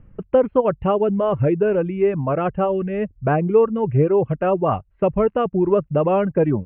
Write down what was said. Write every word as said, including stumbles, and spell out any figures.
સત્તરસો અઠ્ઠાવનમાં હૈદર અલીએ મરાઠાઓને બેંગ્લોરનો ઘેરો હટાવવા સફળતાપૂર્વક દબાણ કર્યું.